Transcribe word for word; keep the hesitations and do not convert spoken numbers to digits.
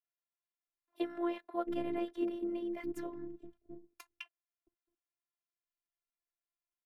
imwe kwongerera igiri nĩ ithatũ.